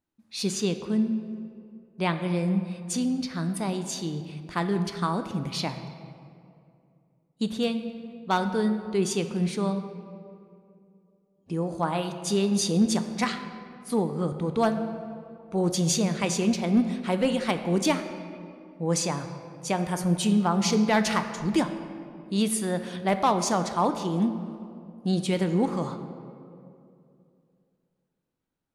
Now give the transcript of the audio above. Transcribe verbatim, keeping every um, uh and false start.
是谢坤。两个人经常在一起谈论朝廷的事儿。一天，王敦对谢坤说：“刘怀奸险狡诈，作恶多端，不仅陷害贤臣，还危害国家。我想将他从君王身边铲除掉，以此来报效朝廷。你觉得如何？”